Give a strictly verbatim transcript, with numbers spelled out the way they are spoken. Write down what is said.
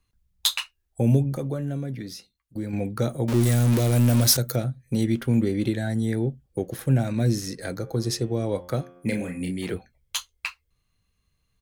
Omugga gwa Namajuzi gwe mugga oguyamba bannamasaka n'ebitundu ebiriraanyeewo okufuna amazzi agakozesebwa awaka ne mu nnimiro.